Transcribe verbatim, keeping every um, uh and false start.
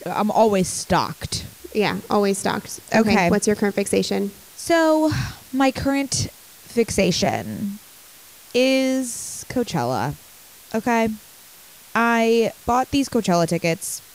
I'm always stalked. Yeah, always stalked. Okay. okay. What's your current fixation? So my current fixation is Coachella. Okay. I bought these Coachella tickets